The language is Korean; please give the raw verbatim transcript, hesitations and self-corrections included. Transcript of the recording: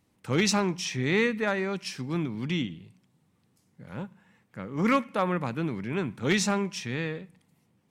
더 이상 죄에 대하여 죽은 우리, 그러니까 의롭다함을 받은 우리는 더 이상 죄,